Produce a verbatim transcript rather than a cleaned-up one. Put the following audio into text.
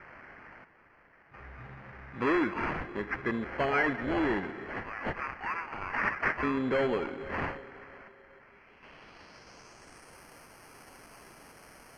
Bruce, it's been five years. Fifteen dollars.